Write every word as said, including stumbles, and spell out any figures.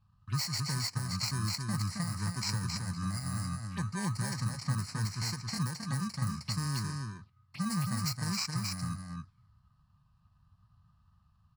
This is Space Time, Series eighty-five, Episode ninety-nine. The broadcast on the twenty-first of September twenty twenty-two. Coming up on Space Time.